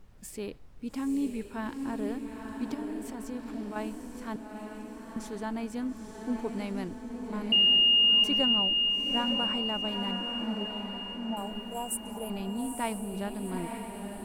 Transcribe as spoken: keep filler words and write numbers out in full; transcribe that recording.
से बिथांनि बिफा आरो बिथांनि सासे फंबाय सानैजों सुजानायजों बुंफबनायमोन। मानोना सिगाङाव रां बाहायलाबायनाय आरो उनाव राज बिग्रायनायनि दाय हमजादोंमोन।